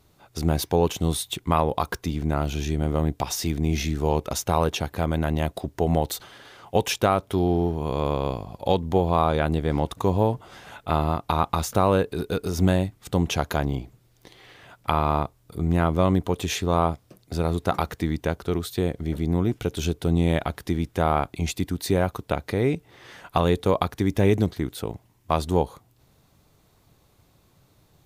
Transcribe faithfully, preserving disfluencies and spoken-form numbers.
sme spoločnosť málo aktívna, že žijeme veľmi pasívny život a stále čakáme na nejakú pomoc od štátu, od Boha, ja neviem od koho. A, a, a stále sme v tom čakaní. A mňa veľmi potešila zrazu tá aktivita, ktorú ste vyvinuli, pretože to nie je aktivita inštitúcie ako takej, ale je to aktivita jednotlivcov, vás dvoch.